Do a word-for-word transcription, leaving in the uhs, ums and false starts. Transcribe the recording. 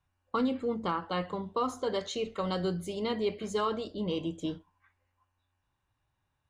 Ogni puntata è composta da circa una dozzina di episodi inediti.